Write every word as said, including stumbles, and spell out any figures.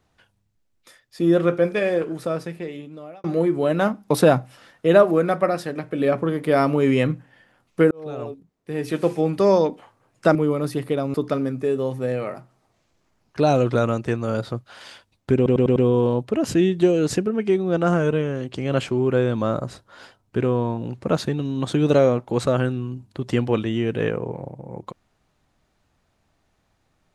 Si de repente usaba C G I, no era muy buena. O sea, era buena para hacer las peleas porque quedaba muy bien. Pero Claro, desde cierto punto está muy bueno si es que era un totalmente dos D, ¿verdad? claro, claro, entiendo eso. Pero, pero, pero sí, yo siempre me quedé con ganas de ver eh, quién era Shura y demás. Pero, pero así, no, no sé qué otra cosa en tu tiempo libre o